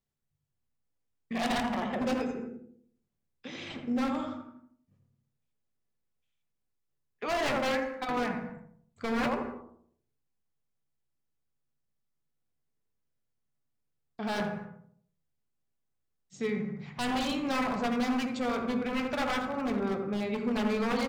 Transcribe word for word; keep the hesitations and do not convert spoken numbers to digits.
No. Bueno, pero está bueno. ¿Cómo? Ajá. Sí, a mí no, o sea, me han dicho, mi primer trabajo me, lo- me dijo un amigo, oye,